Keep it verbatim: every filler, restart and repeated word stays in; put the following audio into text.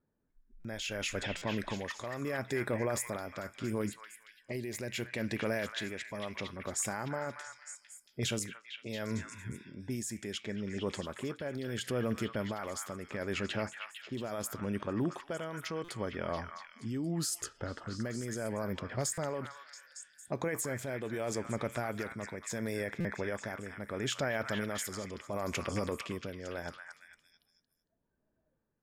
en es es vagy hát Famicomos kalandjáték, ahol azt találták ki, hogy egyrészt lecsökkentik a lehetséges parancsoknak a számát, és az ilyen díszítésként mindig ott van a képernyőn, és tulajdonképpen választani kell, és hogyha kiválasztok mondjuk a look parancsot, vagy a use-t, tehát hogy megnézel valamit, vagy használod, akkor egyszerűen feldobja azoknak a tárgyaknak, vagy személyeknek, vagy akármiknek a listáját, amin azt az adott parancsot az adott képernyőn lehet